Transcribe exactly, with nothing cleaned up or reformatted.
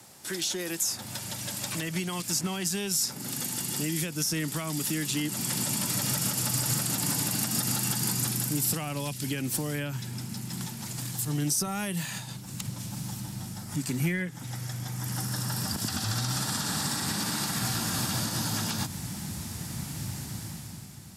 Appreciate it. Maybe you know what this noise is. Maybe you've had the same problem with your Jeep. Let me throttle up again for you. From inside, you can hear it.